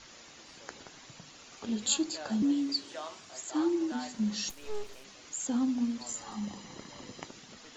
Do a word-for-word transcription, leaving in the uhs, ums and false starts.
включить комедию самую смешную самую самую